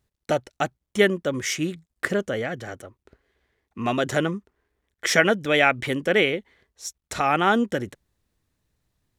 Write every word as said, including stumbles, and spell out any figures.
तत् अत्यन्तं शीघ्रतया जातम् । मम धनं क्षणद्वयाभ्यन्तरे स्थानान्तरितम् ।